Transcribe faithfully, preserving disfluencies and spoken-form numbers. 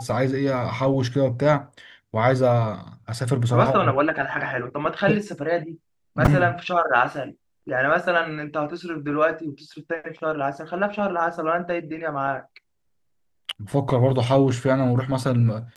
بس عايز ايه احوش كده وبتاع، وعايز أ- اسافر خلاص، طب انا بصراحه. بقول لك على حاجه حلوه. طب ما تخلي السفريه دي مثلا في شهر العسل. يعني مثلا انت هتصرف دلوقتي وتصرف تاني في شهر العسل، خليها في شهر العسل، ولا انت ايه الدنيا معاك؟ بفكر برضه احوش فيه انا ونروح مثلا